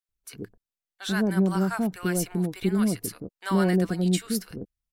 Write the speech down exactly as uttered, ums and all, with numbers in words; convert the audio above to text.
Жадная блоха впилась ему в переносицу, но он этого не чувствует.